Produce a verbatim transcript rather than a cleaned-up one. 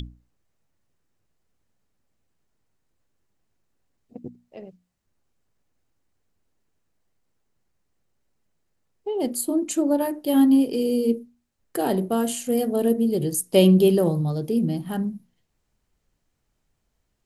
Evet. Evet, sonuç olarak yani e, galiba şuraya varabiliriz. Dengeli olmalı değil mi? Hem